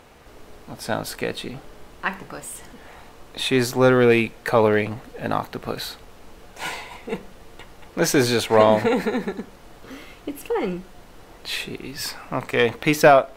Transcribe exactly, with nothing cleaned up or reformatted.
That sounds sketchy. Octopus. She's literally coloring an octopus. This is just wrong. It's fun. Jeez. Okay, peace out.